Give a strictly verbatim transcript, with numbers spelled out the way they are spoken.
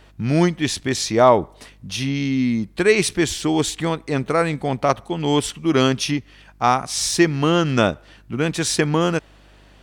muito especial de três pessoas que entraram em contato conosco durante a semana. Durante a semana,